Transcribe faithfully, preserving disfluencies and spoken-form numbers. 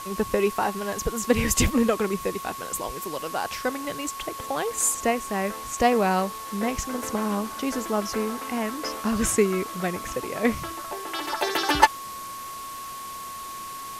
for thirty-five minutes, but this video is definitely not going to be thirty-five minutes long. There's a lot of uh, trimming that needs to take place. Stay safe, stay well, make someone smile, Jesus loves you, and I will see you in my next video.